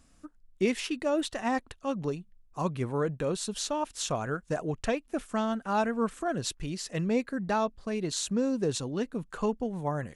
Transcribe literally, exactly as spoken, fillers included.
If she goes to act ugly, I'll give her a dose of soft solder that will take the frown out of her frontispiece and make her dial plate as smooth as a lick of copal varnish.